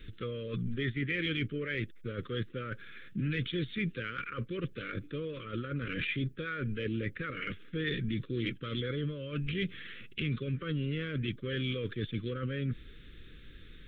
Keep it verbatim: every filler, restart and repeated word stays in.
questo desiderio di purezza, questa necessità ha portato alla nascita delle caraffe di cui parleremo oggi in compagnia di quello che sicuramente